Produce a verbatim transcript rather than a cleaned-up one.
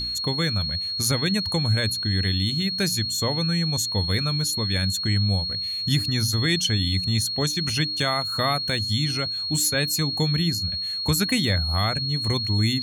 московинами, за винятком грецької релігії та зіпсованої московинами слов'янської мови. Їхні звичаї, їхній спосіб життя, хата, їжа – усе цілком різне. Козаки є гарні, вродливі,